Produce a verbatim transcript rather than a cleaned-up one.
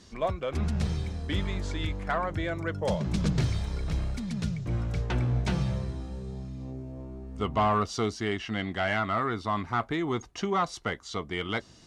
London, B B C Caribbean Report. The Bar Association in Guyana is unhappy with two aspects of the election.